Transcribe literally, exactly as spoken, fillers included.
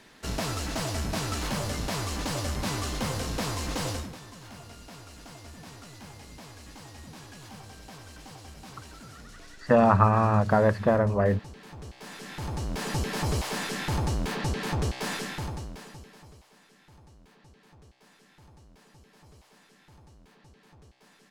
अच्छा हाँ, कागज का रंग वाइट।